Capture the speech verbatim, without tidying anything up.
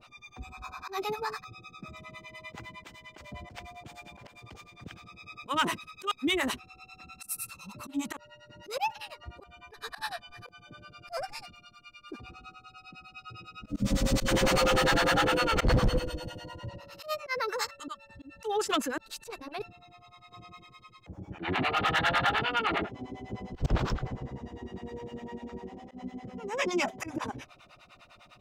電話。おい、見る。そこにいた。変なのが。どうします？来ちゃダメ。何やってんだ。